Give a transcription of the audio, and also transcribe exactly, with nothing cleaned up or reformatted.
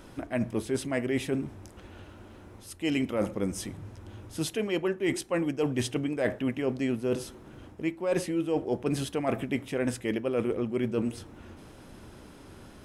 and process migration, scaling transparency. System able to expand without disturbing the activity of the users, requires use of open system architecture and scalable algorithms,